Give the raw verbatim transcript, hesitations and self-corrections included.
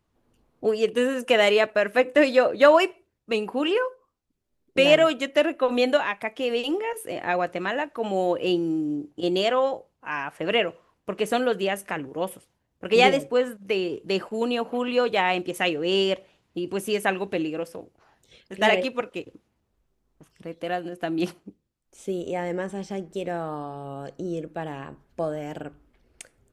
Uy, entonces quedaría perfecto. Yo, yo voy en julio, pero Dale. yo te recomiendo acá que vengas eh, a Guatemala como en enero a febrero, porque son los días calurosos. Porque ya Bien. después de, de junio, julio ya empieza a llover y pues sí es algo peligroso estar Claro, aquí porque las carreteras no están bien. sí, y además allá quiero ir para poder